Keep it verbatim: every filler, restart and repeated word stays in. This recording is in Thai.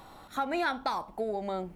เขาไม่ยอมตอบกูมึง